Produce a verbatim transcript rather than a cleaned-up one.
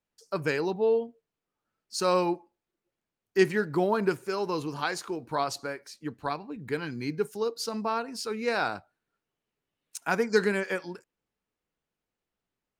available. So if you're going to fill those with high school prospects, you're probably going to need to flip somebody. So yeah, I think they're going to